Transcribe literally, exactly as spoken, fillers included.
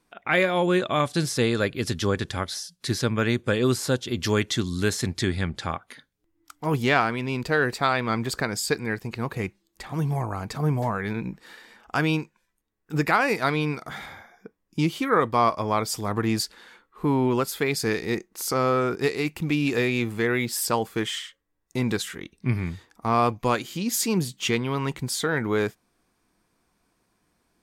I always often say like it's a joy to talk to somebody, but it was such a joy to listen to him talk. Oh yeah, I mean the entire time I'm just kind of sitting there thinking, okay, tell me more, Ron, tell me more. And I mean, the guy, I mean, you hear about a lot of celebrities who, let's face it, it's uh, it, it can be a very selfish industry. Mm-hmm. Uh, but he seems genuinely concerned with